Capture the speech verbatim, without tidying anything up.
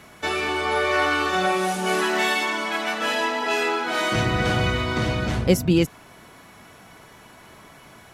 S B S